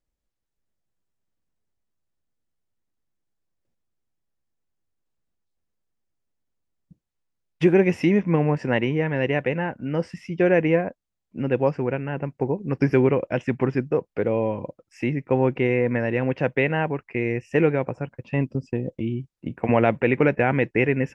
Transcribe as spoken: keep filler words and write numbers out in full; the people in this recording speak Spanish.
Yo creo que sí, me me emocionaría, me daría pena. No sé si lloraría, no te puedo asegurar nada tampoco, no estoy seguro al cien por ciento, pero sí, como que me daría mucha pena porque sé lo que va a pasar, ¿cachai? Entonces, y, y como la película te va a meter en esa